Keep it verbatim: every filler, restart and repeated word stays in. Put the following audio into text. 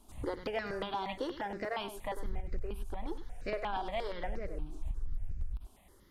గట్టిగా ఉండడానికి కంకర, ఇసుక, సిమెంట్ తీసుకొని ఏటవాలుగా వేయడం జరిగింది.